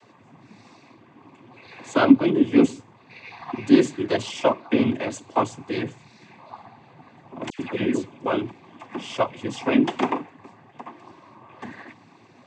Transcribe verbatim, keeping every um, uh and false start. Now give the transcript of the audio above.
So I'm going to use this with the shopping as positive. Okay, one short history.